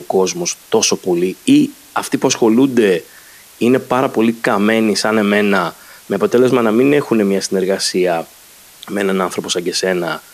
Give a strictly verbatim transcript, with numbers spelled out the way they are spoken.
κόσμος τόσο πολύ, ή αυτοί που ασχολούνται είναι πάρα πολύ καμένοι σαν εμένα, με αποτέλεσμα να μην έχουν μια συνεργασία με έναν άνθρωπο σαν και σένα